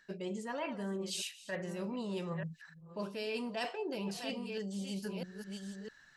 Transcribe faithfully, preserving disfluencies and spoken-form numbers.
Foi bem deselegante, para dizer o mínimo. Porque independente de, de- de-